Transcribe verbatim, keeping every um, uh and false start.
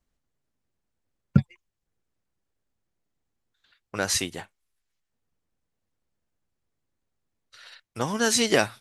Una silla. No, una silla.